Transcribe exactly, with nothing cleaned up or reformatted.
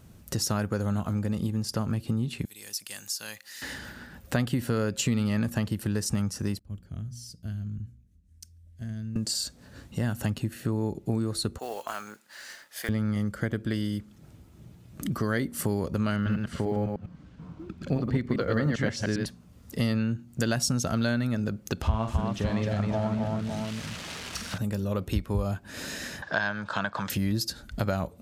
decide whether or not I'm going to even start making YouTube videos again. So thank you for tuning in, and thank you for listening to these podcasts. Um, and yeah, thank you for all your support. I'm feeling incredibly grateful at the moment for all the people that are interested in the lessons that I'm learning and the, the path and the journey that I'm on. I think a lot of people are um, kind of confused about